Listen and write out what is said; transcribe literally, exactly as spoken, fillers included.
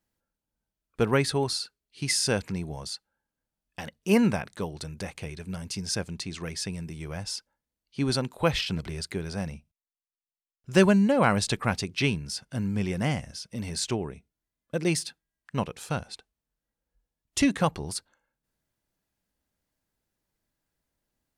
But racehorse he certainly was. And in that golden decade of nineteen seventies racing in the U S, he was unquestionably as good as any. There were no aristocratic genes and millionaires in his story, at least not at first. Two couples